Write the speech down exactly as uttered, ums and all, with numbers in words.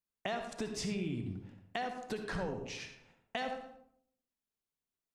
F the team. F the coach. F